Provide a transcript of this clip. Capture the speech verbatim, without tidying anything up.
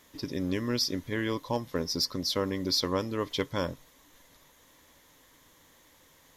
He participated in numerous imperial conferences concerning the surrender of Japan.